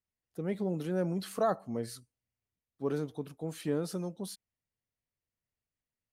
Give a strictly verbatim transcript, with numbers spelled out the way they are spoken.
Também que o Londrina é muito fraco, mas, por exemplo, contra o Confiança não conseguiu.